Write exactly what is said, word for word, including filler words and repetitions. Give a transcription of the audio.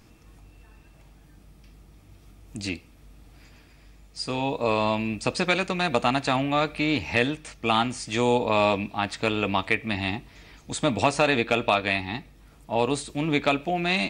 जी। सो so, uh, सबसे पहले तो मैं बताना चाहूँगा कि हेल्थ प्लान्स जो uh, आजकल मार्केट में हैं उसमें बहुत सारे विकल्प आ गए हैं और उस उन विकल्पों में